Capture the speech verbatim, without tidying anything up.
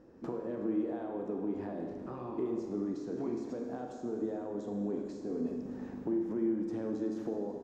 Put every hour that we had oh. into the research. We spent absolutely hours on weeks doing it. We've reused houses for